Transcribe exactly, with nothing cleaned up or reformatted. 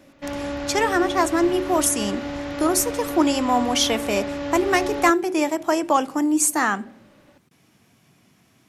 چرا همش از من میپرسین؟ درسته که خونه ما مشرفه، ولی مگه دم به دقیقه پای بالکن نیستم؟